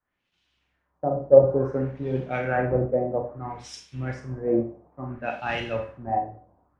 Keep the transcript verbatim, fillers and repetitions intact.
Some sources include a rival gang of Norse mercenaries from the Isle of Man.